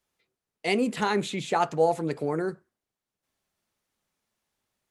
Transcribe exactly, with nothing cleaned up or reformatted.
anytime she shot the ball from the corner,